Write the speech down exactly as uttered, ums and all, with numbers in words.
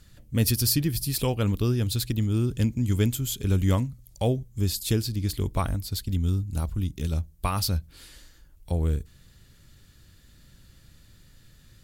Manchester City, hvis de slår Real Madrid, jamen, så skal de møde enten Juventus eller Lyon, og hvis Chelsea de kan slå Bayern, så skal de møde Napoli eller Barca. Og øh,